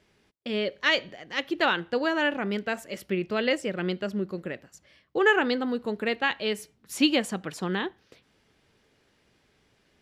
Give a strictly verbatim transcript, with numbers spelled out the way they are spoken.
Eh, ay, aquí te van. Te voy a dar herramientas espirituales y herramientas muy concretas. Una herramienta muy concreta es, sigue a esa persona